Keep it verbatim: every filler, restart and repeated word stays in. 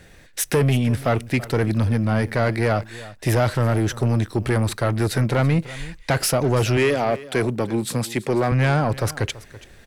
stémy, infarkty, ktoré vidno hneď na é ká gé a tí záchranári už komunikujú priamo s kardiocentrami, tak sa uvažuje, a to je hudba budúcnosti podľa mňa, otázka času.